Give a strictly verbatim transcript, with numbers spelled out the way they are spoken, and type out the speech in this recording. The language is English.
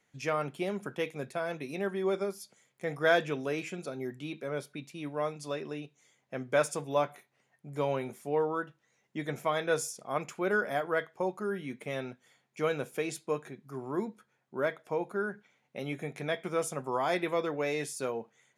John Kim, for taking the time to interview with us. Congratulations on your deep M S P T runs lately, and best of luck going forward. You can find us on Twitter at Rec Poker. You can join the Facebook group Rec Poker, and you can connect with us in a variety of other ways. So